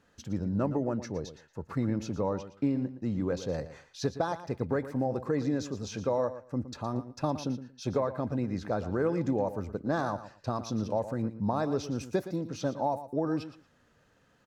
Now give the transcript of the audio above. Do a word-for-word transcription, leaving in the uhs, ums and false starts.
to be the number one choice for premium cigars in the U S A. Sit back, take a break from all the craziness with a cigar from Tom, Thompson Cigar Company. These guys rarely do offers, but now Thompson is offering my listeners fifteen percent off orders